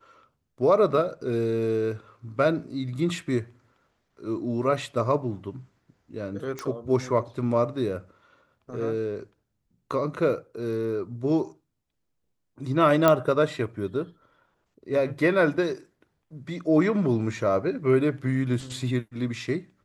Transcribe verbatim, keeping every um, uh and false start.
Bu arada eee, ben ilginç bir e, uğraş daha buldum. Yani Evet çok abi, boş nedir? vaktim vardı ya. Aha. Eee, kanka eee, bu yine aynı arkadaş yapıyordu. Hı Ya hı. genelde bir oyun bulmuş abi. Böyle büyülü, Hı. sihirli bir şey.